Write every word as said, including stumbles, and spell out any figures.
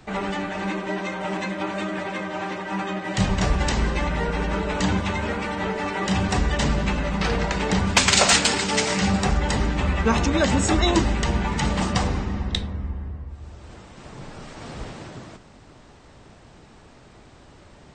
راح جوياش متسمعين؟